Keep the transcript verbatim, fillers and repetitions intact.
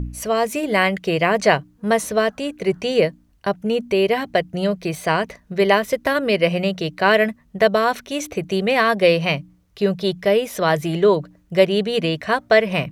Swaziland के राजा, Mswati तृतीय, अपनी तेरह पत्नियों के साथ विलासिता में रहने के कारण दबाव की स्थिति में आ गए हैं, क्योंकि कई स्वाज़ी लोग गरीबी रेखा पर हैं।